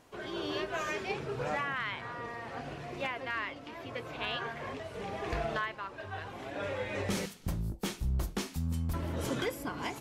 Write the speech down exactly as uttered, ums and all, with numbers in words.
that. Yeah, that. You see the tank? Live octopus. So this sauce